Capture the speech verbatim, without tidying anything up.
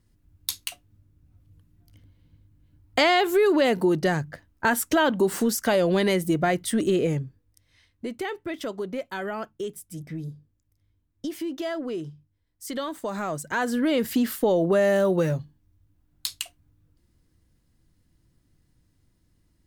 Everywhere go dark as cloud go full sky on Wednesday by two a m The temperature go dey around eight degree. If you get way, sit down for house as rain fit fall well well.